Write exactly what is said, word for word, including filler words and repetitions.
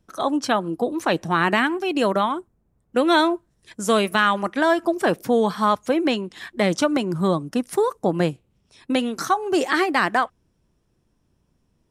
ông chồng cũng phải thỏa đáng với điều đó, đúng không? Rồi vào một nơi cũng phải phù hợp với mình để cho mình hưởng cái phước của mình. Mình không bị ai đả động.